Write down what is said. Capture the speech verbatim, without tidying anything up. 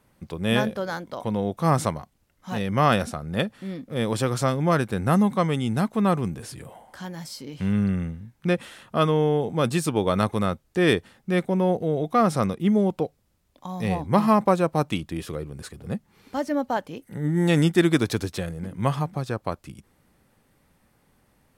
とね、なんとなんとこのお母様、はいえー、マーヤさんね、うんえー、お釈迦さん生まれてなのかめに亡くなるんですよ。悲しい、うん、で、あのーまあ、実母が亡くなってでこのお母さんの妹、えー、マハパジャパティという人がいるんですけどね。パジャマパーティー、ね、似てるけどちょっと違うね。マハパジャパティ